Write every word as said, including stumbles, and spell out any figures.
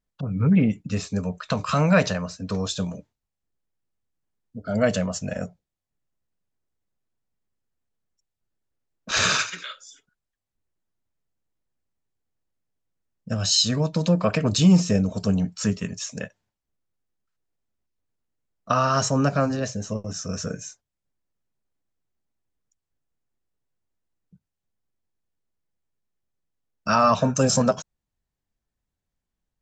無理ですね。僕多分考えちゃいますね。どうしても。考えちゃいますね。だから仕事とか結構人生のことについてですね。ああ、そんな感じですね。そうです、そうです、そうです。ああ、本当にそんな、